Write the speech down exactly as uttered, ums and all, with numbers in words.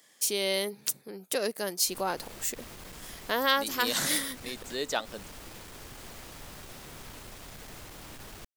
一些，嗯，就有一个很奇怪的同学，然后他他你你直接讲很。